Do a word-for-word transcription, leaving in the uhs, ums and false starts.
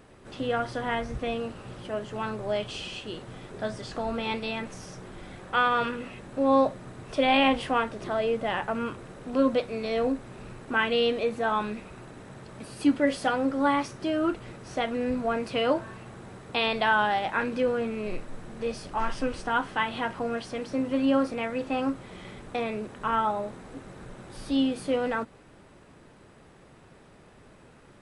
He also has a thing, shows one glitch. He does the Skullman dance. Um, well, today I just wanted to tell you that I'm a little bit new. My name is um, Super Sunglass Dude seven one two, and uh, I'm doing this awesome stuff. I have Homer Simpson videos and everything, and I'll see you soon. I'll